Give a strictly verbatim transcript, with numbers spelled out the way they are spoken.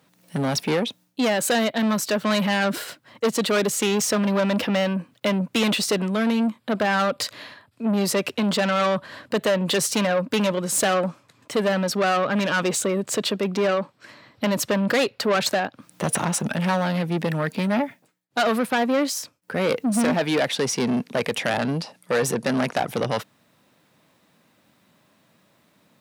in the last few years? Yes, I, I most definitely have. It's a joy to see so many women come in and be interested in learning about music in general, but then just, you know, being able to sell to them as well. I mean, obviously, it's such a big deal, and it's been great to watch that. That's awesome. And how long have you been working there? Uh, over five years. Great. Mm-hmm. So have you actually seen, like, a trend, or has it been like that for the whole